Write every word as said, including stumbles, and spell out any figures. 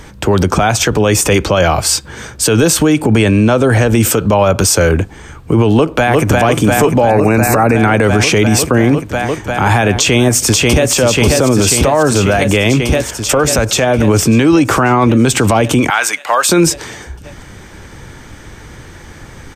toward the Class triple A state playoffs. So this week will be another heavy football episode. We will look back look at the back, Viking back, football back, win back, Friday back, night back, over back, Shady back, Spring. Back, back, back, I had a chance to chance catch up chance with some of the chance stars of that game. First, I chatted with newly crowned Mister Viking Isaac Parsons.